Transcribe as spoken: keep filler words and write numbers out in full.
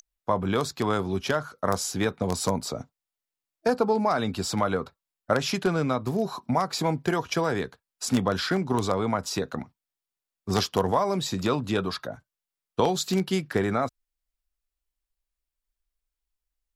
поблескивая в лучах рассветного солнца. Это был маленький самолет, рассчитанный на двух, максимум трех человек, с небольшим грузовым отсеком. За штурвалом сидел дедушка. Толстенький, коренастый.